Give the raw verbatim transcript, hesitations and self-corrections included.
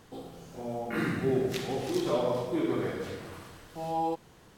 어, 뭐, 어, 그렇죠. 그래, 그래. 어,